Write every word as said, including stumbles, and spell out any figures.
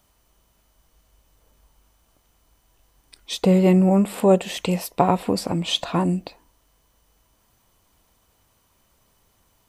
Stell dir nun vor, du stehst barfuß am Strand.